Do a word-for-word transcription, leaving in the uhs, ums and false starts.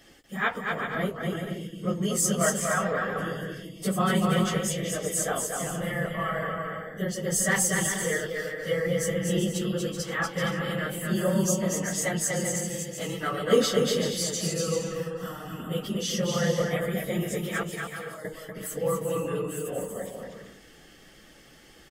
Capricorn, right? The release of our power, the divine nature of itself. And there are, there's a necessity here. There is a need to really tap in in our feels and in our senses and in our relationships to um, making sure that everything is accounted for before we move forward.